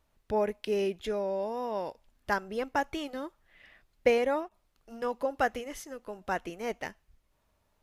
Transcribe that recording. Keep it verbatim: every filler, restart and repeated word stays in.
porque yo también patino, pero no con patines, sino con patineta.